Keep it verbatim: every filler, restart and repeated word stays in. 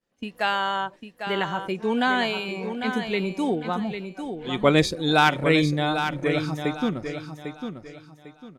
de las aceitunas en, en su plenitud, vamos. ¿Y cuál es la reina de las aceitunas? De las aceitunas.